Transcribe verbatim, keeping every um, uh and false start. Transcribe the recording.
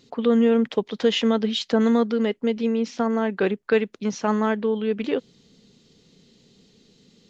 kullanıyorum. Toplu taşımada hiç tanımadığım, etmediğim insanlar, garip garip insanlar da oluyor biliyorsun.